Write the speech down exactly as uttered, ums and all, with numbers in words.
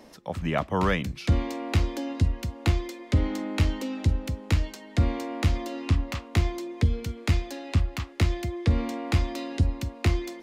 of the upper range.